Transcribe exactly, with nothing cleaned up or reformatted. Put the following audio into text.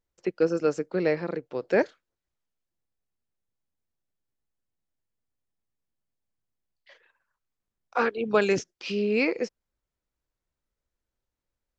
Fantásticos es la secuela de Harry Potter. Animales, ¿qué? Es-